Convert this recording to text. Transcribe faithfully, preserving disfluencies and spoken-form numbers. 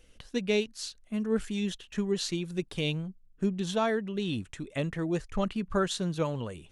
to the gates and refused to receive the king, who desired leave to enter with twenty persons only.